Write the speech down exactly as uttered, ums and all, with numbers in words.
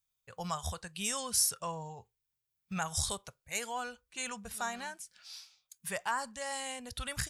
או מערכות הגיוס, או מערכות הפיירול, כאילו בפייננס, ועד נתונים